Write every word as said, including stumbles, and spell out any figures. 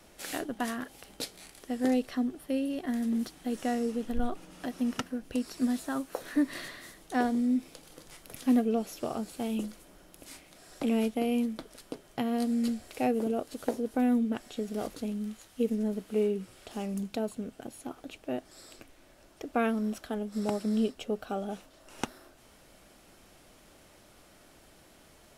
at the back. They're very comfy and they go with a lot. I think I've repeated myself. um, kind of lost what I was saying. Anyway, they um, go with a lot because the brown matches a lot of things, even though the blue tone doesn't as such, but the brown's kind of more of a neutral colour.